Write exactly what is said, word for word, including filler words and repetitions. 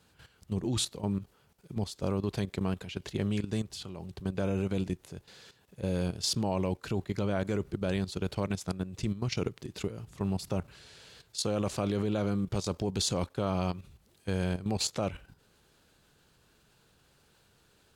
nordost om Mostar, och då tänker man kanske tre mil, det är inte så långt, men där är det väldigt eh, smala och krokiga vägar upp i bergen, så det tar nästan en timme att köra upp dit, tror jag, från Mostar. Så i alla fall, jag vill även passa på att besöka eh, Mostar.